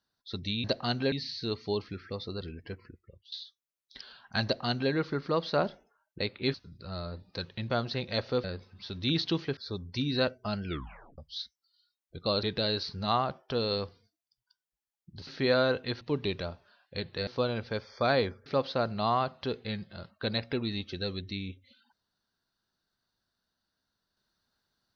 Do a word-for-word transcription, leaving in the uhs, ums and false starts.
So the, the unrelated these uh, four flip-flops are the related flip-flops, and the unrelated flip-flops are like if uh, that in I'm saying F F, uh, so these two flip, so these are unrelated flip-flops because data is not uh, the fair if put data at F one and F five flip-flops are not uh, in uh, connected with each other with the